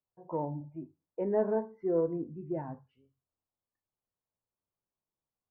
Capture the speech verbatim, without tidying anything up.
Racconti e narrazioni di viaggi.